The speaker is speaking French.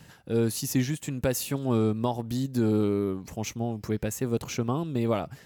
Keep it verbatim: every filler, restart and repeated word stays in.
Euh, si c'est juste une passion euh, morbide, euh, franchement, vous pouvez passer votre chemin. Mais voilà,